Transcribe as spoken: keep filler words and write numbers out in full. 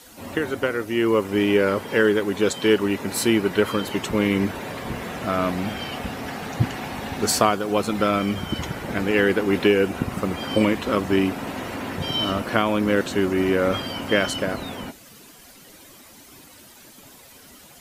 Here's a better view of the uh, area that we just did, where you can see the difference between um, the side that wasn't done and the area that we did, from the point of the uh, cowling there to the uh, gas cap.